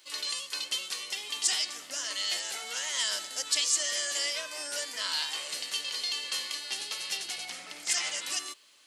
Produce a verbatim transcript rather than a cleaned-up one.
Take a running around, a chasing every night.